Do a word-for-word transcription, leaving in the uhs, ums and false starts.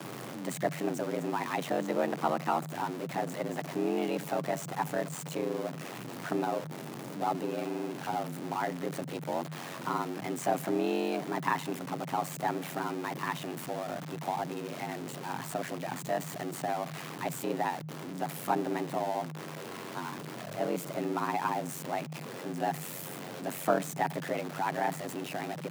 description of the reason why I chose to go into public health, um, because it is a community-focused efforts to promote well-being of large groups of people. Um, and so for me, my passion for public health stemmed from my passion for equality and uh, social justice. And so I see that the fundamental, uh, at least in my eyes, like the, f- the first step to creating progress is ensuring that people